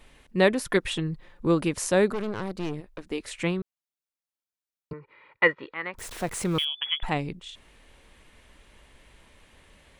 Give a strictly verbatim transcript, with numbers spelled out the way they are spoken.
No description will give so good an idea of the extreme as the annexed facsimile page.